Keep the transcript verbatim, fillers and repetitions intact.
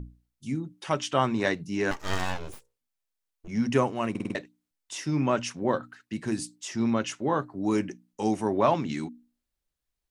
you touched on the idea of you don't want to get too much work because too much work would overwhelm you.